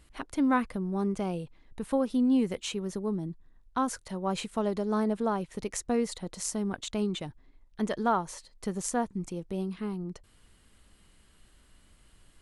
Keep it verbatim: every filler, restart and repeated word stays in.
Captain Rackham one day, before he knew that she was a woman, asked her why she followed a line of life that exposed her to so much danger, and at last to the certainty of being hanged.